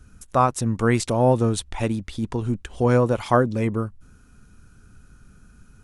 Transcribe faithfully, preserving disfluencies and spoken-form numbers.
Thoughts embraced all those petty people who toiled at hard labor,